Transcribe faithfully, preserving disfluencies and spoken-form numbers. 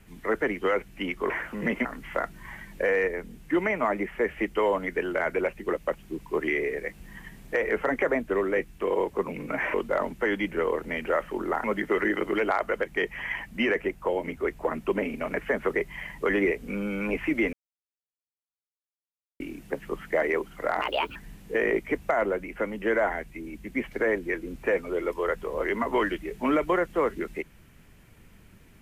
reperito l'articolo, eh, più o meno agli stessi toni della, dell'articolo apparso sul Corriere. Eh, francamente l'ho letto con un, da un paio di giorni già sull'anno di sorriso sulle labbra, perché dire che è comico è quantomeno, nel senso che, voglio dire, mi si viene, penso Sky Australia, eh, che parla di famigerati pipistrelli all'interno del laboratorio, ma voglio dire, un laboratorio che